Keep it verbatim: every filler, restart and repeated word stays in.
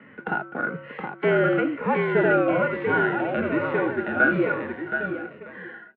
Popcorn. Popcorn. Popcorn. All the time. This show is expensive.